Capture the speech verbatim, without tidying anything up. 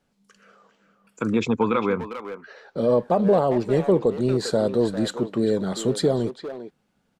Srdečne pozdravujem. Pán Blaha, už niekoľko dní sa dosť diskutuje na sociálnych